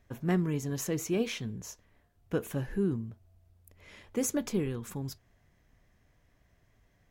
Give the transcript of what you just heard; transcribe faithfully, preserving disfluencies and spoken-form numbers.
of memories and associations, but for whom? This material forms